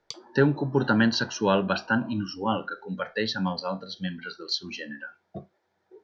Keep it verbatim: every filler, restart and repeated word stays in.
Té un comportament sexual bastant inusual que comparteix amb els altres membres del seu gènere.